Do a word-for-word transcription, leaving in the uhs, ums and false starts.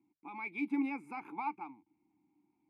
Помогите мне с захватом!